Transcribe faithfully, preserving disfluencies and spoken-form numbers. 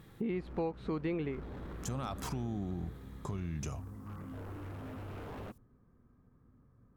He spoke soothingly. 저는 앞으로 걸죠.